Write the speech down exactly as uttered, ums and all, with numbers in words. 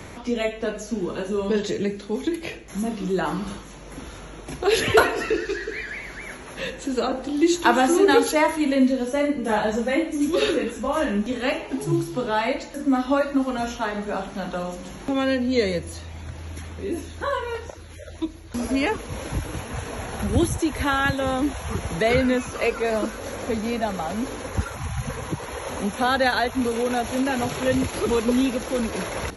Direkt dazu, also... Welche Elektronik? Na, die Lampe. Das ist auch die Licht. Aber es sind auch sehr viele Interessenten da. Also wenn Sie das jetzt wollen, direkt bezugsbereit, das mal heute noch unterschreiben für achthunderttausend. Was haben wir denn hier jetzt? Hier? Rustikale Wellness-Ecke für jedermann. Ein paar der alten Bewohner sind da noch drin, wurden nie gefunden.